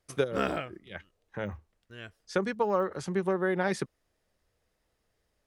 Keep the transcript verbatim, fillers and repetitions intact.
the yeah. yeah. Yeah. Some people are some people are very nice.